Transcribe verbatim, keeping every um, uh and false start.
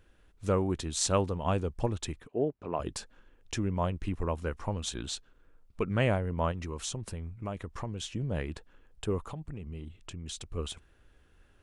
though it is seldom either politic or polite to remind people of their promises. But may I remind you of something like a promise you made to accompany me to Mister Percival?